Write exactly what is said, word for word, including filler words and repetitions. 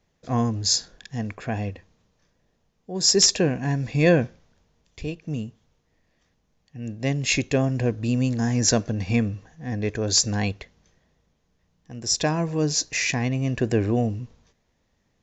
arms and cried, "Oh, sister, I am here, take me." And then she turned her beaming eyes upon him, and it was night, and the star was shining into the room,